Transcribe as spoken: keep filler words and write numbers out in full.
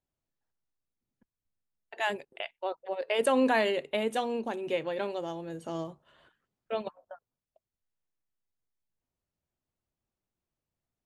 약간 애, 뭐, 뭐 애정갈 애정 관계 뭐 이런 거 나오면서 그런 거.